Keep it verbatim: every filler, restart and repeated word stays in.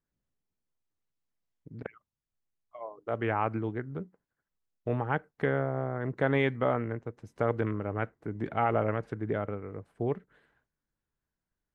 ده اه ده بيعادله جدا. ومعاك آه، إمكانية بقى إن أنت تستخدم رامات دي أعلى رامات في الدي دي ار اربعة.